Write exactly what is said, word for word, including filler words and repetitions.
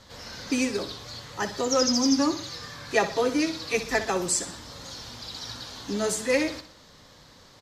Pido a todo el mundo que apoye esta causa. Nos dé